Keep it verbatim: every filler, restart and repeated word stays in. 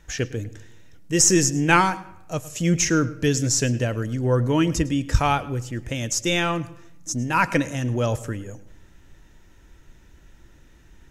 shipping. This is not a future business endeavor. You are going to be caught with your pants down. It's not going to end well for you.